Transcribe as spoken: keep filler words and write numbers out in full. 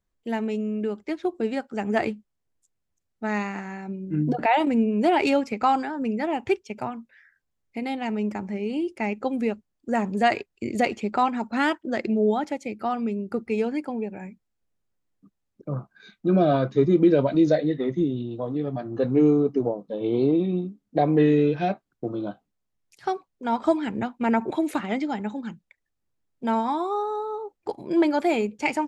là mình được tiếp xúc với việc giảng dạy. Và ừ. được cái là mình rất là yêu trẻ con nữa, mình rất là thích trẻ con. Thế nên là mình cảm thấy cái công việc giảng dạy, dạy trẻ con học hát, dạy múa cho trẻ con, mình cực kỳ yêu thích công việc đấy. Ừ. Nhưng mà thế thì bây giờ bạn đi dạy như thế thì gọi như là bạn gần như từ bỏ cái đam mê hát của mình à? Không, nó không hẳn đâu, mà nó cũng không phải đâu chứ không phải nó không hẳn. Nó cũng mình có thể chạy song